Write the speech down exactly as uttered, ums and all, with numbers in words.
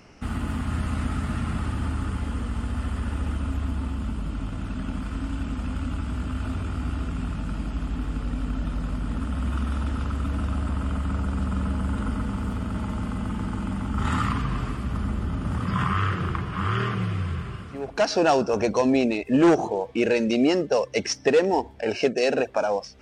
Si buscas un auto que combine lujo y rendimiento extremo, el G T R es para vos.